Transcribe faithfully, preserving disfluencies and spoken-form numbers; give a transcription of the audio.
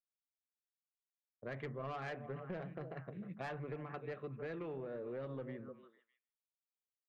راكب اه قاعد قاعد من غير ما حد ياخد باله و- ويلا بينا.